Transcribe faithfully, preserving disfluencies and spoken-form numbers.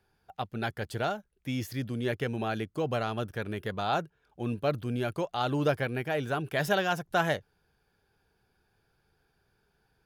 اپنا کچرا تیسری دنیا کے ممالک کو برآمد کرنے کے بعد ان پر دنیا کو آلودہ کرنے کا الزام کیسے لگا سکتا ہے؟